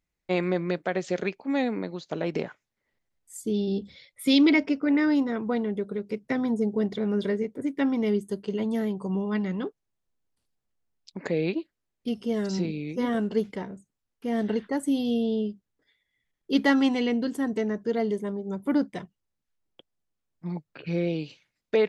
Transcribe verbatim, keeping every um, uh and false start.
Eh, me, me parece rico, me, me gusta la idea. Sí, sí, mira que con avena, bueno, yo creo que también se encuentran más recetas y también he visto que le añaden como banano Ok, y quedan, sí. quedan ricas, quedan ricas y, y también el endulzante natural es la misma fruta. Ok.